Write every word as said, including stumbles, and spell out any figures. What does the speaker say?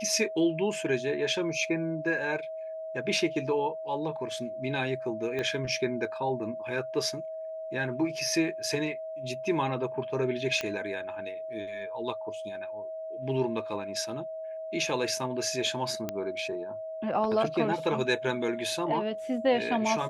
etkisi olduğu sürece yaşam üçgeninde eğer ya bir şekilde o Allah korusun bina yıkıldı, yaşam üçgeninde kaldın, hayattasın. Yani bu ikisi seni ciddi manada kurtarabilecek şeyler yani hani e, Allah korusun yani o, bu durumda kalan insanı. İnşallah İstanbul'da siz yaşamazsınız böyle bir şey ya. E, Ya Allah Türkiye'nin her tarafı korusun. deprem bölgesi ama Evet, siz de e, şu an